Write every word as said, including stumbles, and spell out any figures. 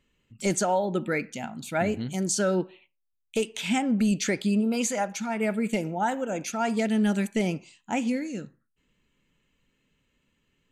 It's all the breakdowns, right? Mm-hmm. And so it can be tricky. And you may say, I've tried everything. Why would I try yet another thing? I hear you.